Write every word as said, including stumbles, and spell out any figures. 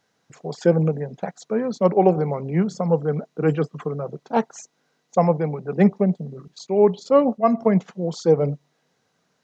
for seven million taxpayers. Not all of them are new. Some of them registered for another tax. Some of them were delinquent and were restored. So one point four seven